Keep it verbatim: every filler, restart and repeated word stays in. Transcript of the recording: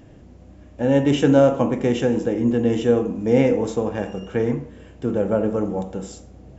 An additional complication is that Indonesia may also have a claim to the relevant waters